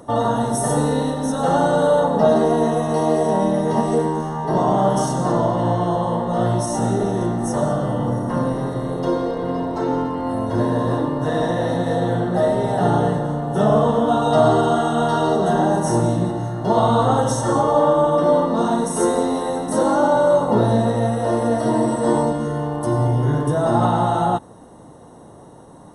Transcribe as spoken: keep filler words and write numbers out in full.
My sins away, wash all my sins away, and there may I, though all at sea, wash all my sins away. Dear God.